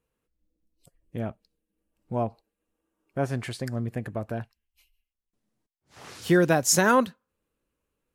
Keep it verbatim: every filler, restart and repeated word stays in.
Yeah. Well, that's interesting. Let me think about that. Hear that sound?